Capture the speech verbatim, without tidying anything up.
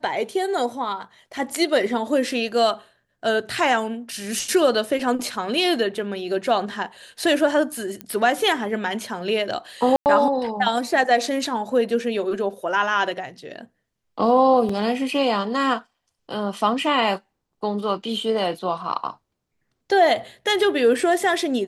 白天的话，它基本上会是一个呃太阳直射的非常强烈的这么一个状态，所以说它的紫紫外线还是蛮强烈的，然后太哦阳晒在身上会就是有一种火辣辣的感觉。哦，原来是这样。那嗯，防晒工作必须得做好。对，但就比如说像是你